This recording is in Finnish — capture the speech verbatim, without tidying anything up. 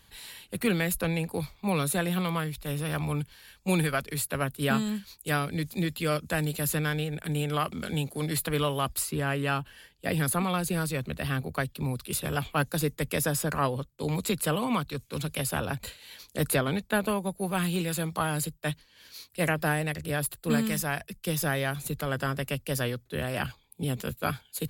Ja kyllä meistä on niin kuin, mulla on siellä ihan oma yhteisö ja mun, mun hyvät ystävät ja, mm. ja nyt, nyt jo tämän ikäisenä niin, niin, la, niin kuin ystävillä on lapsia ja, ja ihan samanlaisia asioita me tehdään kuin kaikki muutkin siellä, vaikka sitten kesässä rauhoittuu. Mutta sitten siellä on omat juttunsa kesällä. Että et siellä on nyt tämä toukokuu vähän hiljaisempaa ja sitten kerätään energiaa, sitten tulee mm. kesä, kesä ja sitten aletaan tekemään kesäjuttuja ja Ja tota, sitten